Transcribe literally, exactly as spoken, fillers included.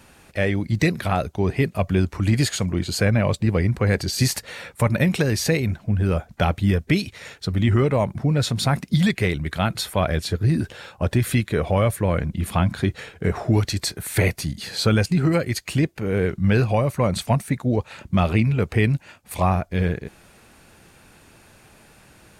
er jo i den grad gået hen og blevet politisk, som Louise Sanna også lige var inde på her til sidst. For den anklagede i sagen, hun hedder Dabia B., som vi lige hørte om, hun er som sagt illegal migrant fra Algeriet, og det fik højrefløjen i Frankrig hurtigt fat i. Så lad os lige høre et klip med højrefløjens frontfigur Marine Le Pen fra... Øh